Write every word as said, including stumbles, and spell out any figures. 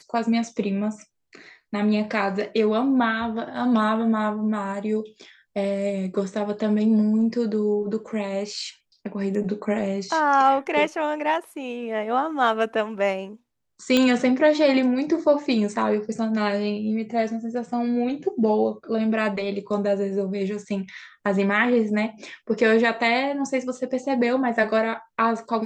com as minhas primas na minha casa. Eu amava, amava, amava Mario. É, gostava também muito do, do Crash, a corrida do Crash. Ah, o Crash é uma gracinha. Eu amava também. Sim, eu sempre achei ele muito fofinho, sabe, o personagem, e me traz uma sensação muito boa lembrar dele quando às vezes eu vejo, assim, as imagens, né, porque hoje até, não sei se você percebeu, mas agora as,